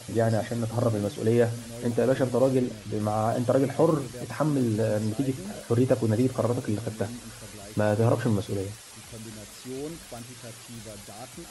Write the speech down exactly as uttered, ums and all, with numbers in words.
يعني عشان نتهرب المسؤوليه. انت يا باشا انت راجل مع انت راجل حر، اتحمل نتيجه حريتك ونتيجه قراراتك اللي خدتها، ما تهربش من المسؤوليه.